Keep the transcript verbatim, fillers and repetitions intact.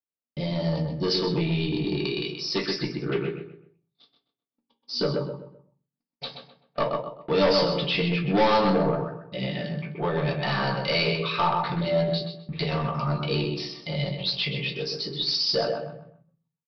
and this will be sixty-three. So, oh, we also have to change one more, and we're going to add a hop command down on eight and just change this to seven.